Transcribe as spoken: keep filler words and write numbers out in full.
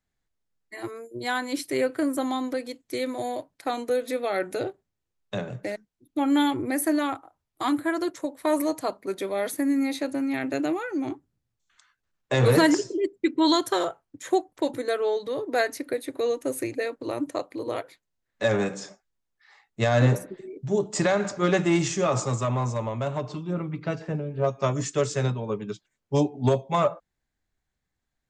Em, Yani işte yakın zamanda gittiğim o tandırcı vardı. E, Evet. Sonra mesela Ankara'da çok fazla tatlıcı var. Senin yaşadığın yerde de var mı? Evet. Özellikle çikolata çok popüler oldu. Belçika çikolatasıyla yapılan tatlılar. Evet. Çok Yani seviyorum. bu trend böyle değişiyor aslında zaman zaman. Ben hatırlıyorum birkaç sene önce, hatta üç dört sene de olabilir. Bu lokma